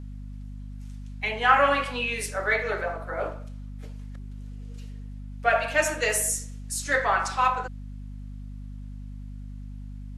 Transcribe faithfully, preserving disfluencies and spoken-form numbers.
And not only can you use a regular Velcro, but because of this strip on top of the